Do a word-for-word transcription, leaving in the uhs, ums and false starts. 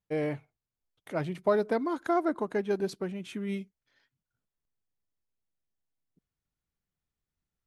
É, a gente pode até marcar, vai, qualquer dia desse pra gente ir.